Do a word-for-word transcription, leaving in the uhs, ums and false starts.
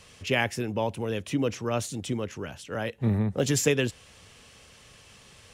Jackson and Baltimore, they have too much rust and too much rest, right? Mm-hmm. Let's just say there's